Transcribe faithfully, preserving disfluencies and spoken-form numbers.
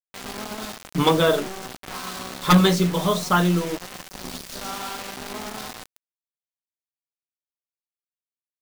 मगर हम में से बहुत सारे लोग